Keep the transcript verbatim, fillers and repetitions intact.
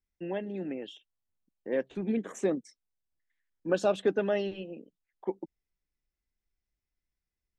um ano e um mês. É tudo muito recente. Mas sabes que eu também.